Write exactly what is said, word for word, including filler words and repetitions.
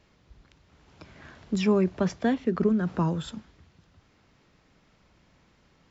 джой поставь игру на паузу